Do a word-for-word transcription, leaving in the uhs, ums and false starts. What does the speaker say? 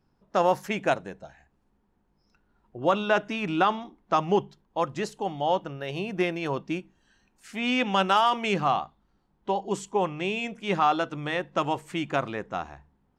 तवफ़ी कर देता है। वल्लती लम तमुत, और जिसको मौत नहीं देनी होती, फी मनामिहा, तो उसको नींद की हालत में तवफ़ी कर लेता है।